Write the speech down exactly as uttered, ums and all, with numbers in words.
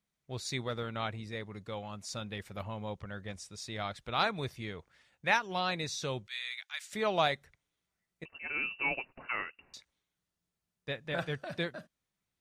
We'll see whether or not he's able to go on Sunday for the home opener against the Seahawks. But I'm with you. That line is so big. I feel like it's that they're, they're, they're,